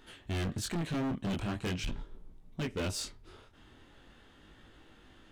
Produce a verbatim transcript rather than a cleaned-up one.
and it's going to come in a package like this.